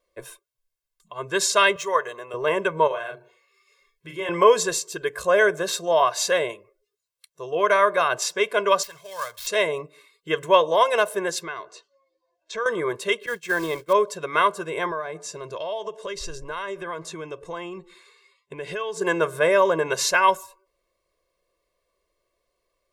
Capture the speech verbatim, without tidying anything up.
If on this side Jordan, in the land of Moab, began Moses to declare this law, saying, The Lord our God spake unto us in Horeb, saying, Ye have dwelt long enough in this mount. Turn you and take your journey and go to the mount of the Amorites and unto all the places nigh thereunto in the plain, in the hills and in the vale and in the south,